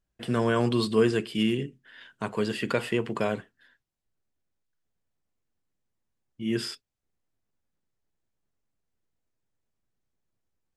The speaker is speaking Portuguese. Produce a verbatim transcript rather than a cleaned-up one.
que não é um dos dois aqui, a coisa fica feia pro cara. Isso.